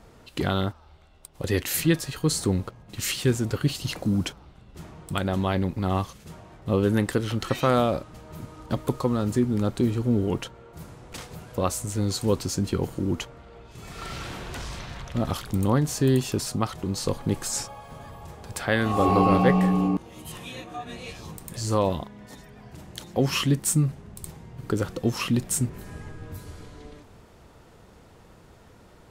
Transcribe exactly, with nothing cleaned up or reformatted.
Gerne. Oh, der hat vierzig Rüstung. Die Viecher sind richtig gut. Meiner Meinung nach. Aber wenn sie einen kritischen Treffer abbekommen, dann sehen sie natürlich rot. Im wahrsten Sinne des Wortes sind die auch rot. achtundneunzig, das macht uns doch nichts. Da teilen wir locker weg. So. Aufschlitzen. Ich hab gesagt, aufschlitzen.